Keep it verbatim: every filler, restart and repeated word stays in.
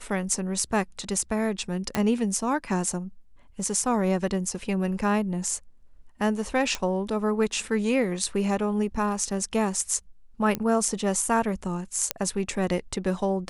indifference and respect to disparagement and even sarcasm is a sorry evidence of human kindness, and the threshold over which for years we had only passed as guests might well suggest sadder thoughts as we tread it to behold